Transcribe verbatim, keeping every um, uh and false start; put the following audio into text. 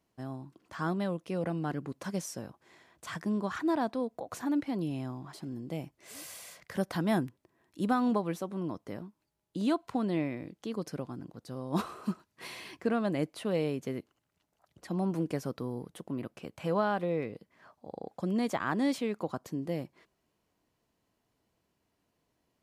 다음에 올게요란 말을 못하겠어요. 작은 거 하나라도 꼭 사는 편이에요 하셨는데, 그렇다면 이 방법을 써보는 거 어때요? 이어폰을 끼고 들어가는 거죠. 그러면 애초에 이제 점원분께서도 조금 이렇게 대화를 어, 건네지 않으실 것 같은데,